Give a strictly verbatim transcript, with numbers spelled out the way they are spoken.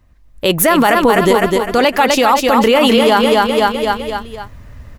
Exam வர போறது, தொலைக்காட்சி ஆஃப் பண்றியா இல்லையா?